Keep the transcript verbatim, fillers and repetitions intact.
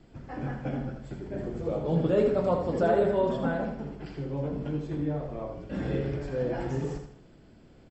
Ontbreken nog wat partijen volgens mij? Ik wil wel een C D A-vraag.